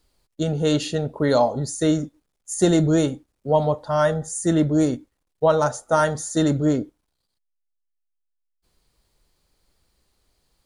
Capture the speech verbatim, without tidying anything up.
in Haitian Creole. You say celebrate one more time, celebrate. One last time, celebrate.